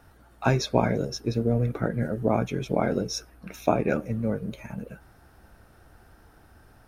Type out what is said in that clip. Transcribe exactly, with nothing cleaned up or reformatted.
Ice Wireless is a roaming partner of Rogers Wireless and Fido in northern Canada.